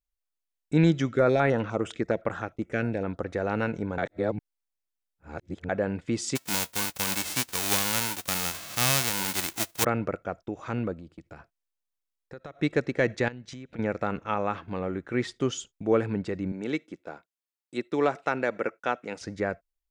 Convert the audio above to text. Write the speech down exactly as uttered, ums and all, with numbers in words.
Ini jugalah yang harus kita perhatikan dalam perjalanan iman kita. Hati dan fisik maupun kondisi keuangan bukanlah hal yang menjadi ukuran berkat Tuhan bagi kita. Tetapi ketika janji penyertaan Allah melalui Kristus boleh menjadi milik kita, itulah tanda berkat yang sejati